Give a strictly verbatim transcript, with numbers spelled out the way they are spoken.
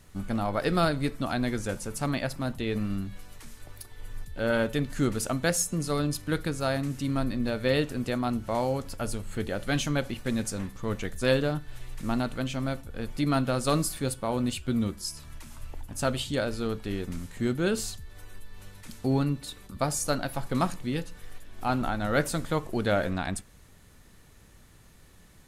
Genau, aber immer wird nur einer gesetzt. Jetzt haben wir erstmal den, äh, den Kürbis. Am besten sollen es Blöcke sein, die man in der Welt, in der man baut, also für die Adventure Map, ich bin jetzt in Project Zelda, in meiner Adventure Map, äh, die man da sonst fürs Bauen nicht benutzt. Jetzt habe ich hier also den Kürbis und was dann einfach gemacht wird an einer Redstone Clock oder in einer eins